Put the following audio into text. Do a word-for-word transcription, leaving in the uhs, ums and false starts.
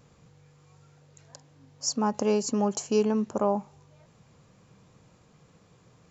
смотреть мультфильм про